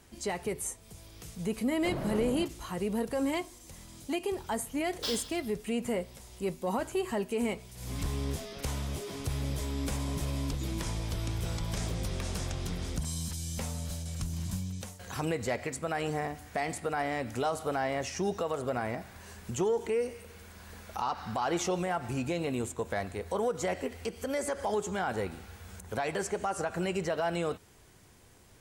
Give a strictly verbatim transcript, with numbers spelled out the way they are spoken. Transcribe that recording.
Jackets दिखने में भले ही भारी भरकम है, लेकिन असलियत इसके विपरीत है। ये बहुत ही हल्के हैं। हमने जैकेट्स बनाई हैं, पैंट्स बनाए हैं, ग्लव्स बनाए हैं, शू कवर्स बनाए हैं, जो कि आप बारिशों में आप भीगेंगे नहीं उसको पहन के, और वो जैकेट इतने से पाउच में आ जाएगी। राइडर्स के पास रखने की जगह नहीं होती।